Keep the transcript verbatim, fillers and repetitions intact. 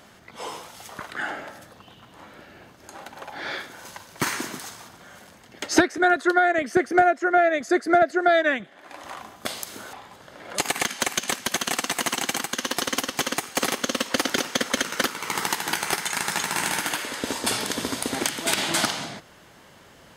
Six minutes remaining, six minutes remaining, six minutes remaining.